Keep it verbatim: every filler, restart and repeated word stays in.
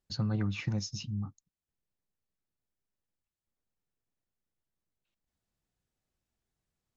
什么有趣的事情吗？